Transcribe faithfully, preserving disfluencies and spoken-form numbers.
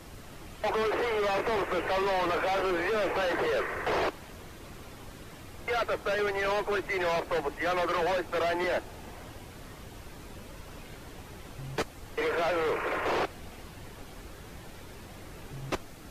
Около синий автобус остановлен на ходу, сделай сайт. Я-то стою не около синего автобуса, я на другой стороне. Перехожу.